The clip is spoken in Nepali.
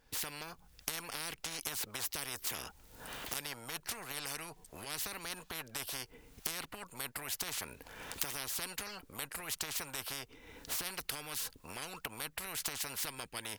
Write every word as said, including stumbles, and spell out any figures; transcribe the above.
सम्म एमआरटीएस विस्तारित छ अनि मेट्रो रेलहरू वासरमेनपेटदेखि एयरपोर्ट मेट्रो स्टेशन तथा central metro स्टेशनदेखि saint Thomas Mount metro स्टेशनसम्म पनि